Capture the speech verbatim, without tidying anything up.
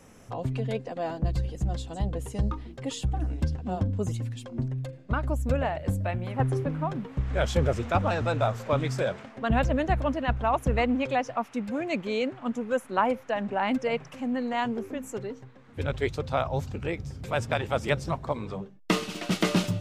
Aufgeregt, aber natürlich ist man schon ein bisschen gespannt, aber positiv gespannt. Markus Müller ist bei mir. Herzlich willkommen. Ja, schön, dass ich dabei sein darf. Freue mich sehr. Man hört im Hintergrund den Applaus. Wir werden hier gleich auf die Bühne gehen und du wirst live dein Blind Date kennenlernen. Wie fühlst du dich? Ich bin natürlich total aufgeregt. Ich weiß gar nicht, was jetzt noch kommen soll.